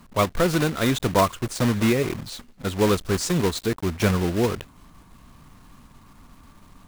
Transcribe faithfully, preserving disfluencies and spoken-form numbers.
While president, I used to box with some of the aides, as well as play single stick with General Wood.